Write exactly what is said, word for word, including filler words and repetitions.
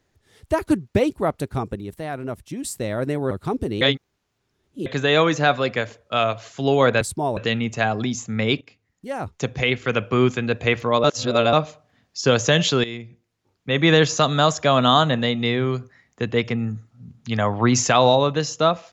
That could bankrupt a company if they had enough juice there and they were a company. Right. Because they always have like a, a floor that's smaller that they need to at least make yeah. to pay for the booth and to pay for all that stuff. So essentially, maybe there's something else going on and they knew that they can, you know, resell all of this stuff.